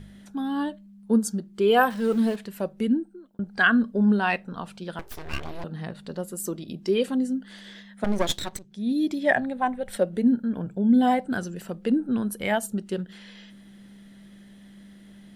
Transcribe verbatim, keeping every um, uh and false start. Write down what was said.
mal uns mit der Hirnhälfte verbinden und dann umleiten auf die rationale Hirnhälfte. Das ist so die Idee von diesem, von dieser Strategie, die hier angewandt wird, verbinden und umleiten. Also wir verbinden uns erst mit dem